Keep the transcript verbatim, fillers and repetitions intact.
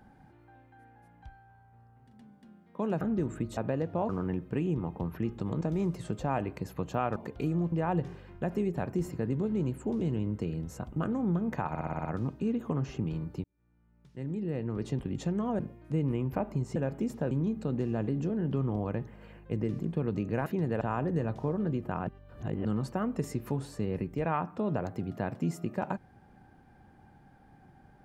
Con la grande ufficiale Belle Époque, nel primo conflitto mondiali sociali che sfociarono e i mondiali, l'attività artistica di Boldrini fu meno intensa, ma non mancarono i riconoscimenti. Nel millenovecentodiciannove venne infatti insieme all'artista dignito della Legione d'Onore e del titolo di Gran Fine della Sale della Corona d'Italia, nonostante si fosse ritirato dall'attività artistica.